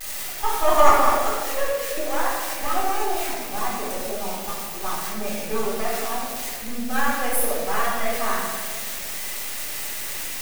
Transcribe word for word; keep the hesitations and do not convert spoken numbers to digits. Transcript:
ดูนะคะดีมากเลยสวยมากเลยค่ะ